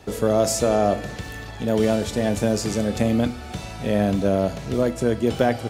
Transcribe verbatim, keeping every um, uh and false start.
For us, uh, you know, we understand tennis is entertainment, and uh, we like to give back to the